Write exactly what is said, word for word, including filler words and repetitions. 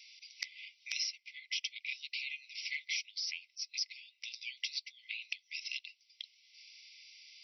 This approach to allocating the fractional seats is called the largest remainder method.